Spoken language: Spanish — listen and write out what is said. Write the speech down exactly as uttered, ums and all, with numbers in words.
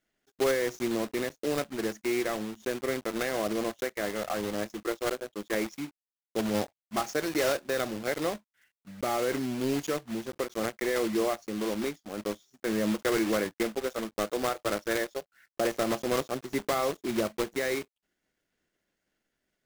pues si no tienes una, tendrías que ir a un centro de internet o algo, no sé, que haga alguna de esas impresoras. Entonces ahí sí, como va a ser el día de la mujer, ¿no? Va a haber muchas, muchas personas, creo yo, haciendo lo mismo. Entonces tendríamos que averiguar el tiempo que se nos va a tomar para hacer eso, para estar más o menos anticipados, y ya pues de ahí